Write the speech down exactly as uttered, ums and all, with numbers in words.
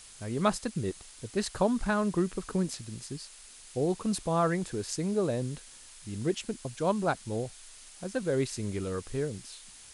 Now you must admit that this compound group of coincidences, all conspiring to a single end, the enrichment of John Blackmore, has a very singular appearance.